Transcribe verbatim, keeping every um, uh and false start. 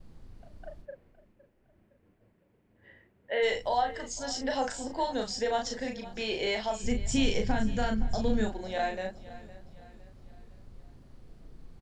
Ee, o arkadaşına şimdi haksızlık olmuyor mu? Süleyman Çakır gibi bir e, Hazreti Efendi'den alamıyor bunu yani.